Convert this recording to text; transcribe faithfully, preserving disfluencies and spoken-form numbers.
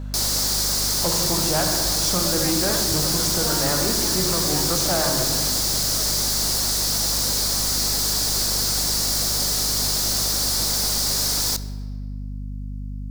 Els forjats són de bigues de fusta de mel·lis i regust de ceràmica.